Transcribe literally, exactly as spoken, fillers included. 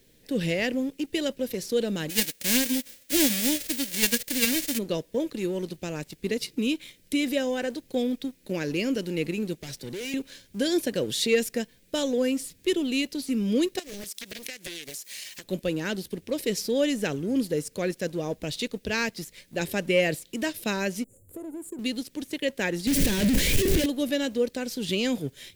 do Herman e pela professora Maria do Carmo, o almoço do Dia das Crianças no Galpão Crioulo do Palácio Piratini teve a Hora do Conto, com a lenda do Negrinho do Pastoreiro, dança gauchesca, balões, pirulitos e muita música e brincadeiras. Acompanhados por professores e alunos da Escola Estadual Pacheco Prates, da FADERS e da FASE, foram recebidos por secretários de Estado e pelo governador Tarso Genro,